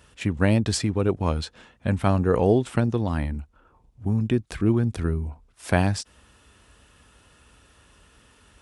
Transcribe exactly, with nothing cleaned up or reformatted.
She ran to see what it was, and found her old friend the lion, wounded through and through, fast